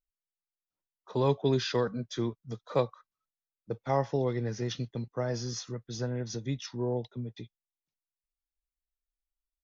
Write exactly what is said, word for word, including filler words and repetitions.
Colloquially shortened to "The Cook", the powerful organization comprises representatives of each rural committee.